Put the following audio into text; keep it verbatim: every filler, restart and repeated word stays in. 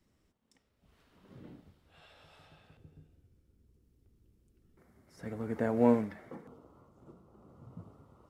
Let's take a look at that wound.